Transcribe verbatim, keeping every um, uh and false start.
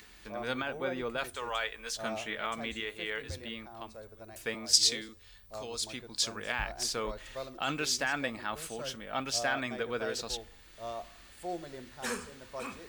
And no matter whether you're left or right in this country, uh, our media here is being pumped things to cause people to react. So understanding how fortunate we are, understanding that whether it's Australia, uh, four million pounds in the budget